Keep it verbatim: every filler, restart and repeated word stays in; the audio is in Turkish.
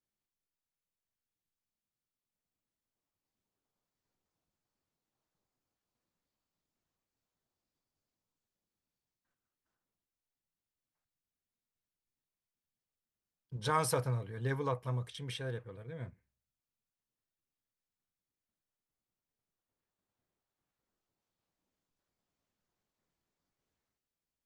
Can satın alıyor. Level atlamak için bir şeyler yapıyorlar değil mi?